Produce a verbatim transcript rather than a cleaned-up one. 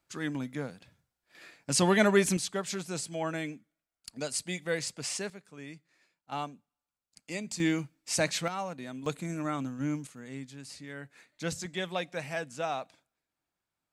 extremely good. And so we're going to read some scriptures this morning that speak very specifically um, into sexuality. I'm looking around the room for ages here just to give like the heads up.